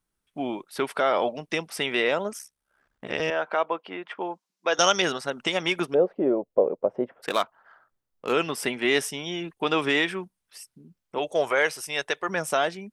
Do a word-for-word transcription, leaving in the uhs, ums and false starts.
Tipo, se eu ficar algum tempo sem ver elas, é, acaba que, tipo, vai dar na mesma, sabe? Tem amigos meus que eu, eu passei, tipo, sei lá, anos sem ver, assim, e quando eu vejo, ou converso, assim, até por mensagem,